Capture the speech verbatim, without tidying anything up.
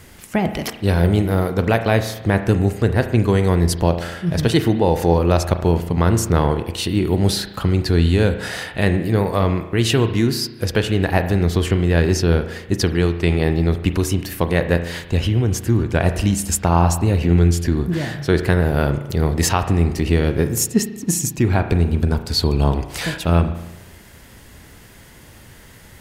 Fred. Yeah, I mean, uh, the Black Lives Matter movement has been going on in sport, mm-hmm. especially football, for the last couple of months now, actually almost coming to a year. And, you know, um, racial abuse, especially in the advent of social media, is a it's a real thing. And, you know, people seem to forget that they're humans too. The athletes, the stars, they are humans too. Yeah. So it's kind of, uh, you know, disheartening to hear that it's just, this is still happening even after so long. That's right. Um,